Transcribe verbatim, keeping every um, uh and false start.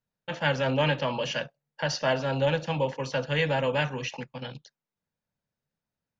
فرزندانتان باشد، پس فرزندانتان با فرصتهای برابر رشد میکنند.